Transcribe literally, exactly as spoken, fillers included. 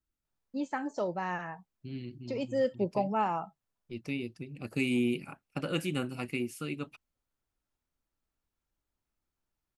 一上手吧，嗯就一嗯嗯，直补攻也对，吧。也对，也对，啊，可以啊，他的二技能还可以设一个